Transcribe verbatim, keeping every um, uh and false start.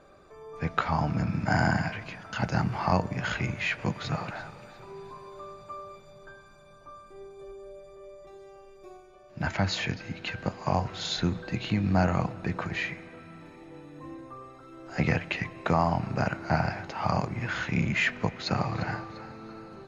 به کام مرگ قدم‌های خویش بگذارم. نفس شدی که به آسودگی مرا بکشی، اگر که گام بر عهدهای خویش بگذارم.